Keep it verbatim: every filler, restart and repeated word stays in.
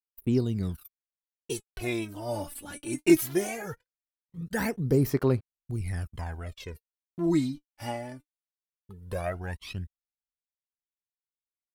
feeling of it paying off, like it, it's there. That basically, we have direction. We have direction.